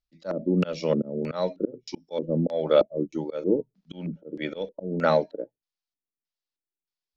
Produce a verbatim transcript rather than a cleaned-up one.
Transitar d'una zona a una altra suposa moure el jugador d'un servidor a un altre.